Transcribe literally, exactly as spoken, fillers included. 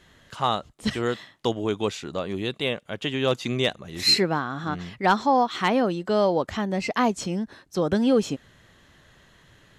看就是都不会过时的，有些电影啊，这就叫经典吧，也许是吧哈、嗯。然后还有一个我看的是《爱情左登右行》。